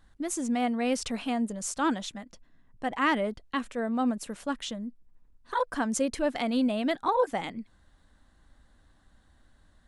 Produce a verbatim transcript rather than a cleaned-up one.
Missus Mann raised her hands in astonishment, but added, after a moment's reflection, "How comes he to have any name at all, then?"